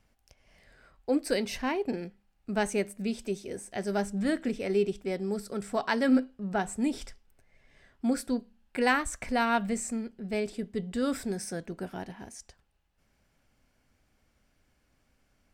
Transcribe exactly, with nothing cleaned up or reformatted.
Um zu entscheiden, was jetzt wichtig ist, also was wirklich erledigt werden muss und vor allem was nicht, musst du glasklar wissen, welche Bedürfnisse du gerade hast.